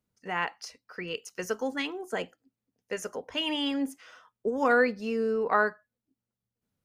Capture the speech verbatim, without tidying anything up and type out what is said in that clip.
that creates physical things like physical paintings, or you are